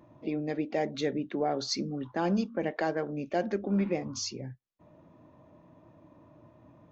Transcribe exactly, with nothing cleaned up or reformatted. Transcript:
Hi ha un habitatge habitual simultani per a cada unitat de convivència.